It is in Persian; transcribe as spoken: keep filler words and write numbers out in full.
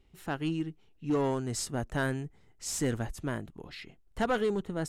فقیر یا نسبتاً ثروتمند باشه. طبقه متوسط